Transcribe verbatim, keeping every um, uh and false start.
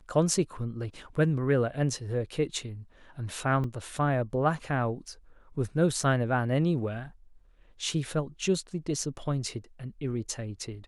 Consequently, when Marilla entered her kitchen and found the fire black out, with no sign of Anne anywhere, she felt justly disappointed and irritated.